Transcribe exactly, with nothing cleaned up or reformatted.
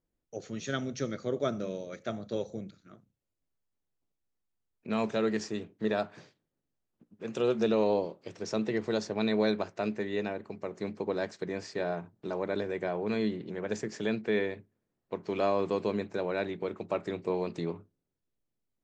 o funciona mucho mejor cuando estamos todos juntos, ¿no? No, claro que sí. Mira, dentro de lo estresante que fue la semana, igual bastante bien haber compartido un poco las experiencias laborales de cada uno y, y me parece excelente por tu lado todo tu ambiente laboral y poder compartir un poco contigo.